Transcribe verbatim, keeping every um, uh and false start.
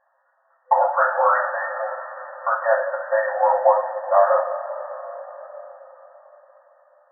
corporate orientation, forget the day or work startup.